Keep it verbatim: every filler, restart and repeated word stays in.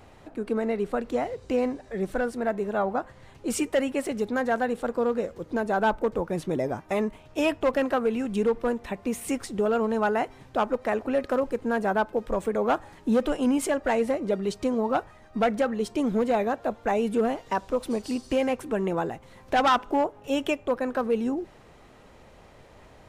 क्योंकि मैंने रिफ़र किया है, टेन रेफरेंस मेरा दिख रहा होगा। इसी तरीके से जितना ज़्यादा रिफ़र करोगे उतना ज़्यादा आपको टोकन्स मिलेगा। एंड एक टोकन का value zero point three six dollar होने वाला है, तो आप लोग कैलकुलेट करो कितना ज़्यादा आपको प्रॉफिट होगा। ये तो इनिशियल प्राइस है जब लिस्टिंग होगा, बट जब लिस्टिंग हो जाएगा तब प्राइस जो है अप्रोक्सीमेटली टेन एक्स बढ़ने वाला है। तब आपको एक एक टोकन का वैल्यू